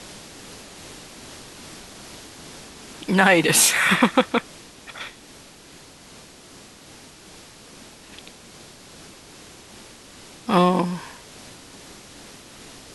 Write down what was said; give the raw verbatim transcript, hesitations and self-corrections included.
ないです。うん。